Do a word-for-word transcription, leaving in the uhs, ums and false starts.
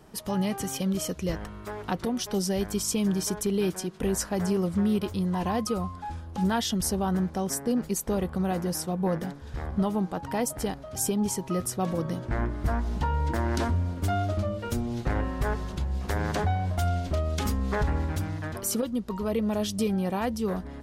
исполняется семьдесят лет. О том, что за эти семь десятилетий происходило в мире и на радио, в нашем с Иваном Толстым, историком «Радио Свобода», новом подкасте «семьдесят лет свободы». Сегодня поговорим о рождении радио,